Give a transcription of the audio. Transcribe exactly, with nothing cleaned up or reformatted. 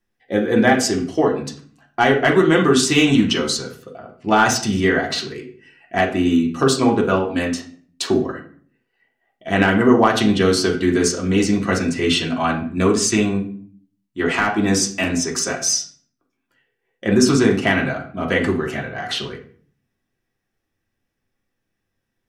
And, and that's important. I, I remember seeing you, Joseph, uh, last year, actually, at the Personal Development Tour. And I remember watching Joseph do this amazing presentation on noticing your happiness and success. And this was in Canada, uh, Vancouver, Canada, actually.